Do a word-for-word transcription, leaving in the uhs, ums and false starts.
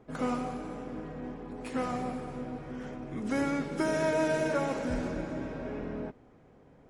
दिल तेरा दिल